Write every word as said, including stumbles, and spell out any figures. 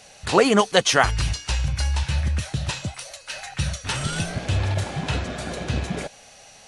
Clean up the track.